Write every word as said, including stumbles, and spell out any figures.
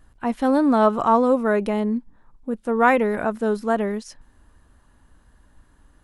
I fell in love all over again with the writer of those letters.